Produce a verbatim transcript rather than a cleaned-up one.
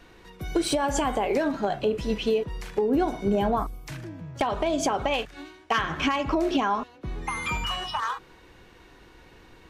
不需要下载任何 A P P， 不用联网。小贝，小贝，打开空调。打开空调。